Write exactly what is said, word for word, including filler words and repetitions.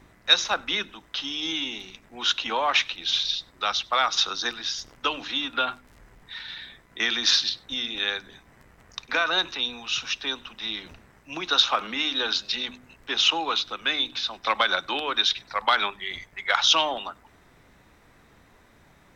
É sabido que os quiosques das praças, eles dão vida, eles e, é, garantem o sustento de muitas famílias, de pessoas também que são trabalhadores, que trabalham de, de garçom,